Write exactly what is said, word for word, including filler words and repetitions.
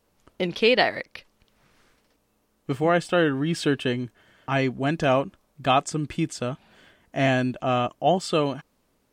And Kate Eric. Before I started researching, I went out, got some pizza, and uh, also